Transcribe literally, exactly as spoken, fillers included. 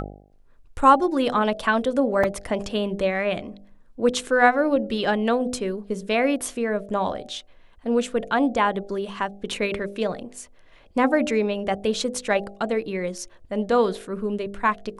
probably on account of the words contained therein, which forever would be unknown to his varied sphere of knowledge, and which would undoubtedly have betrayed her feelings, never dreaming that they should strike other ears than those for whom they practically